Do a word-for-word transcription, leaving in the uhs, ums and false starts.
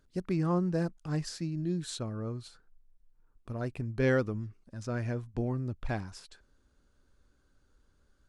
Yet beyond that I see new sorrows, but I can bear them as I have borne the past.